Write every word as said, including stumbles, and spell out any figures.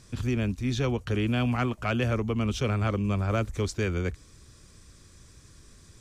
خذينا نتيجة وقرينا ومعلق عليها ربما نشرها نهار من النهارات كأستاذ هذاك